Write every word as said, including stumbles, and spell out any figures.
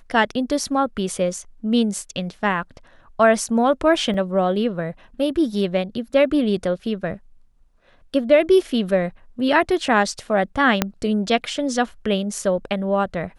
cut into small pieces, minced in fact, or a small portion of raw liver may be given if there be little fever. If there be fever, we are to trust for a time to injections of plain soap and water,